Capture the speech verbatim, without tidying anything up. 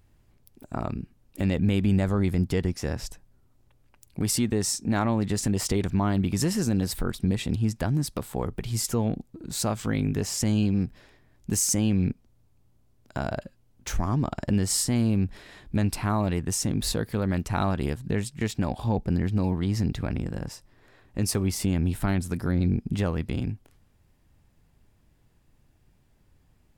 um, and it maybe never even did exist. We see this not only just in his state of mind, because this isn't his first mission. He's done this before, but he's still suffering the same, the same uh, trauma and the same mentality, the same circular mentality of there's just no hope and there's no reason to any of this. And so we see him. He finds the green jelly bean.